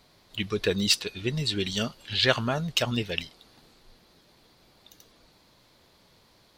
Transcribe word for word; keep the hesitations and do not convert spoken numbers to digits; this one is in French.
du botaniste vénézuélien Germán Carnevali.